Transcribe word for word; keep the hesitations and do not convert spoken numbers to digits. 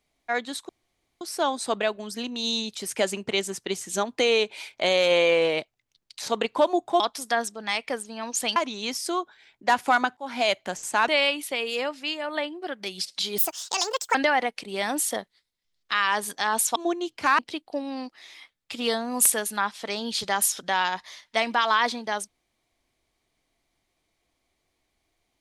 maior discussão sobre alguns limites que as empresas precisam ter, é, sobre como fotos das bonecas vinham sem isso da forma correta, sabe? Sei, sei, eu vi, eu lembro disso. Eu lembro que quando eu era criança, as, as comunicar sempre com crianças na frente das, da, da embalagem das